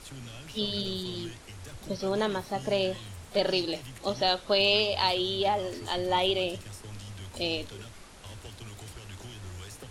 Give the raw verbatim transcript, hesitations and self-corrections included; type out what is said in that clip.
y pues hubo una masacre terrible. O sea, fue ahí al, al aire, eh,